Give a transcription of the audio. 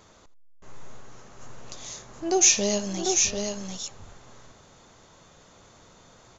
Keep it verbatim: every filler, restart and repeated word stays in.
душевный душевный